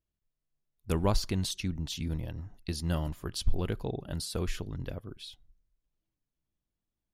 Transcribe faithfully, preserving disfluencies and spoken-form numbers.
The Ruskin Students' Union is known for its political and social endeavors.